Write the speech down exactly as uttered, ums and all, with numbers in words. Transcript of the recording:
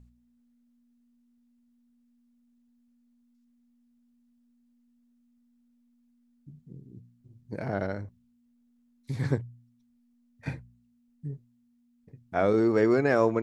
À. Ừ, vậy bữa nào mình